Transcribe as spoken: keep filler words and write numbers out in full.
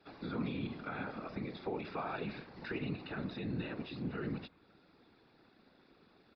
There's only, uh, I think it's forty-five trading accounts in there, which isn't very much.